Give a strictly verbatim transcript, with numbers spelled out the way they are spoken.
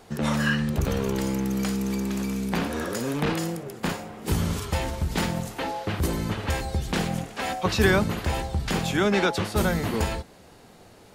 확실해요? 주연이가 첫사랑인 거